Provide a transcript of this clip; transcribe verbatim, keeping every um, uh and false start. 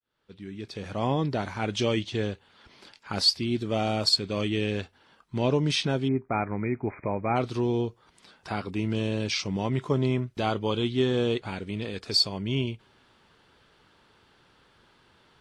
رادیویی تهران در هر جایی که هستید و صدای ما رو میشنوید، برنامه گفتاورد رو تقدیم شما میکنیم. درباره پروین اعتصامی